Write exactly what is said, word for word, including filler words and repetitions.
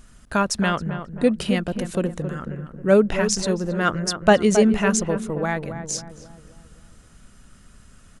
Cott's Mountain, good camp at the foot of the mountain. Road passes over the mountains, but is impassable for wagons.